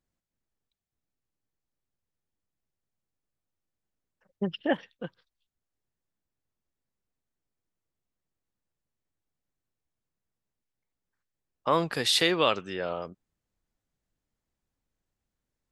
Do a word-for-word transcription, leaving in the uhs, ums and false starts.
Kanka şey vardı ya.